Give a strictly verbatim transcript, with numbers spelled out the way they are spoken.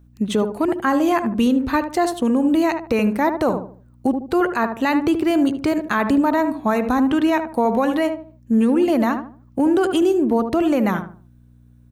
ᱡᱚᱠᱷᱚᱱ ᱟᱞᱮᱭᱟᱜ ᱵᱤᱱ ᱯᱷᱟᱨᱪᱟ ᱥᱩᱱᱩᱢ ᱨᱮᱭᱟᱜ ᱴᱮᱝᱠᱟᱨ ᱫᱚ ᱩᱛᱛᱚᱨ ᱟᱴᱞᱟᱱᱴᱤᱠ ᱨᱮ ᱢᱤᱫᱴᱟᱝ ᱟᱹᱰᱤ ᱢᱟᱨᱟᱝ ᱦᱚᱭ ᱵᱷᱟᱱᱰᱩ ᱨᱮᱭᱟᱜ ᱠᱚᱵᱚᱞ ᱨᱮ ᱧᱩᱨ ᱞᱮᱱᱟ ᱩᱱᱫᱚ ᱤᱧᱤᱧ ᱵᱚᱛᱚᱨ ᱞᱮᱱᱟ ᱾